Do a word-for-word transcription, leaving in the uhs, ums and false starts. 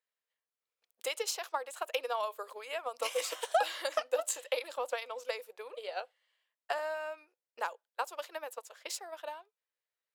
Dit is zeg maar, dit gaat een en al over groeien, want dat is, dat is het enige wat wij in ons leven doen. Ja. Um, nou, laten we beginnen met wat we gisteren hebben gedaan.